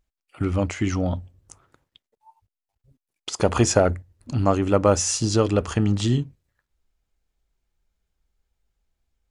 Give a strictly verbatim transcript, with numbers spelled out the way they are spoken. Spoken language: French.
le vingt-huit juin. Parce qu'après, ça, on arrive là-bas à six heures de l'après-midi.